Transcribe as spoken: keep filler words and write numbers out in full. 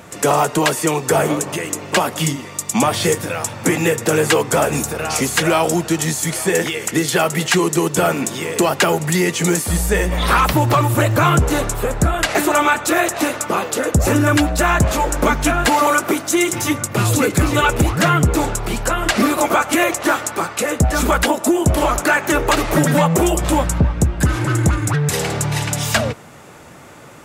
Gare à toi si on gagne, Paki, machette, pénètre dans les organes. J'suis sur la route du succès, déjà habitué au Dodan. Toi t'as oublié, tu me suçais. Ah, faut pas nous fréquenter, elles sont la machette. C'est le muchacho, Paki pour le pichichi. Sous les culs dans la picanto, nous qu'on paquette. J'suis pas trop courtois, gâté pas de pouvoir pour toi.